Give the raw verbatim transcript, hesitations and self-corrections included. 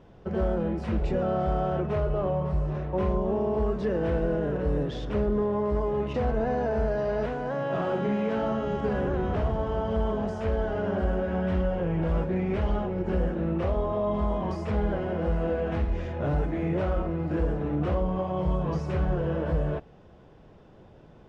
تو کربلا اوج عشق نوکره نبی عبدالله حسین نبی عبدالله حسین نبی عبدالله حسین